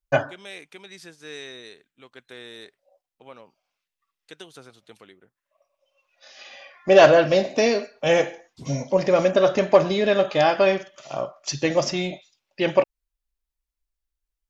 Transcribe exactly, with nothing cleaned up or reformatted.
¿Qué me, qué me dices de lo que te... o bueno, ¿qué te gusta hacer en su tiempo libre? Mira, realmente, eh, últimamente en los tiempos libres lo que hago es, ah, si tengo así tiempo